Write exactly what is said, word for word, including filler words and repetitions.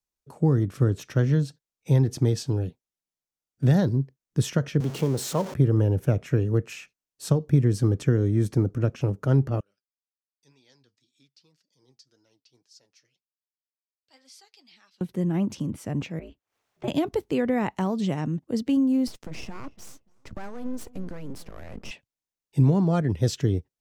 quarried for its treasures and its masonry. Then, the structure became a saltpeter manufactory, which saltpeter is a material used in the production of gunpowder in the end of the eighteenth and into the nineteenth century. By the second half of the nineteenth century, the amphitheater at Elgem was being used for shops, dwellings, and grain storage. In more modern history,